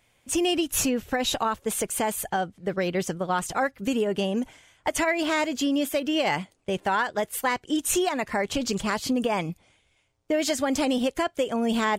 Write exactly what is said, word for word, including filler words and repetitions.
nineteen eighty-two, fresh off the success of the Raiders of the Lost Ark video game, Atari had a genius idea. They thought, let's slap E T on a cartridge and cash in again. There was just one tiny hiccup. They only had